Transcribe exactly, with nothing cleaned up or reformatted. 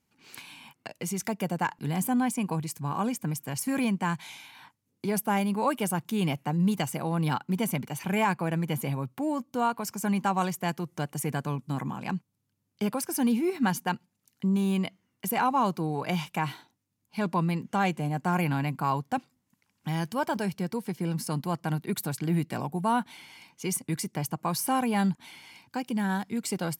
Siis kaikkea tätä yleensä naisiin kohdistuvaa alistamista ja syrjintää, josta ei niin kuin oikein saa kiinni, että mitä se on ja miten siihen pitäisi reagoida, miten siihen voi puuttua, koska se on niin tavallista ja tuttu, että siitä on tullut normaalia. Ja koska se on niin hyhmästä, niin se avautuu ehkä helpommin taiteen ja tarinoiden kautta. Tuotantoyhtiö Tuffi Films on tuottanut yksitoista lyhytelokuvaa, siis yksittäistapaussarjan. Kaikki nämä yksitoista